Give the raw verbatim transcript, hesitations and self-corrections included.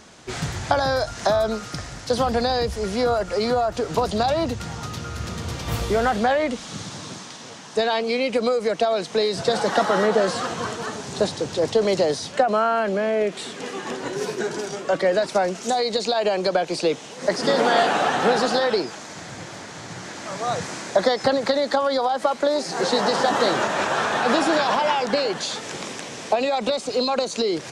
Hello, um, just want to know if, if you are, you are both married? You're not married? Then I, you need to move your towels, please. Just a couple of meters. Just uh, two meters. Come on, mate. Okay, that's fine. Now you just lie down and go back to sleep. Excuse me, who's this lady? My wife. Okay, can, can you cover your wife up, please? She's distracting. This is a halal beach, and you are dressed immodestly.